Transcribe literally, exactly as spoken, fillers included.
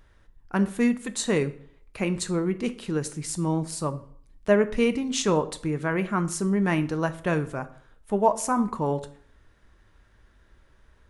and food for two came to a ridiculously small sum. There appeared in short to be a very handsome remainder left over for what Sam called